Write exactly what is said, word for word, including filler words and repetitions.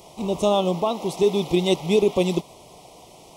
И Национальному банку следует принять меры по недопущению